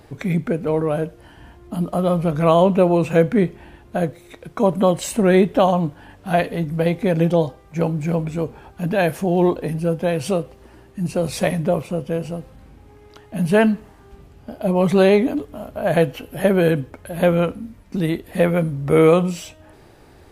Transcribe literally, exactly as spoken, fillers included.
keep it all right. And, and on the ground I was happy. I got not straight down. I it make a little jump, jump, so, and I fall in the desert, in the sand of the desert. And then I was laying, I had heavy, heavily, heavy burns.